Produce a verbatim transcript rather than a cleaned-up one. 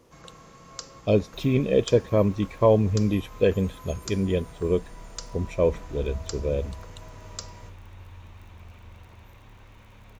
Als Teenager kam sie kaum Hindi sprechend nach Indien zurück, um Schauspielerin zu werden.